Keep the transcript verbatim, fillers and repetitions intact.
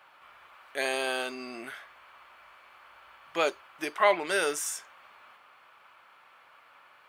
And but the problem is